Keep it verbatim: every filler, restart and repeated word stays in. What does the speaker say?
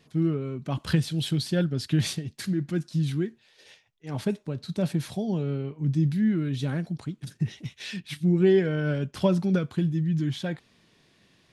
peu euh, par pression sociale parce que j'avais tous mes potes qui jouaient. Et en fait, pour être tout à fait franc, euh, au début, euh, j'ai rien compris. Je mourais euh, trois secondes après le début de chaque